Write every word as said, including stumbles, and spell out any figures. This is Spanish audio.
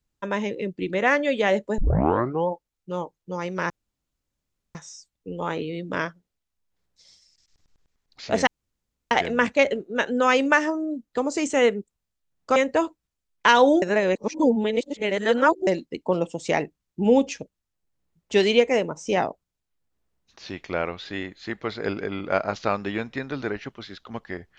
más en, en primer año, ya después no, no, no hay más, no hay más. O sea, Sí, más entiendo. que, ma- no hay más, mm, ¿cómo se dice? Conocimientos aún un ministerio, no, del- de- con lo social, mucho. Yo diría que demasiado. Sí, claro, sí, sí, pues el, el- a- hasta donde yo entiendo el derecho, pues sí es como que